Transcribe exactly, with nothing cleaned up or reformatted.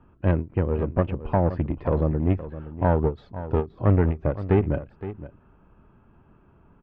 And, you know, there's a bunch of policy details underneath all this, the, underneath that statement.